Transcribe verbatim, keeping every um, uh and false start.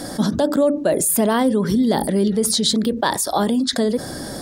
Rohtak road पर Sarai Rohilla railway station के पास orange colour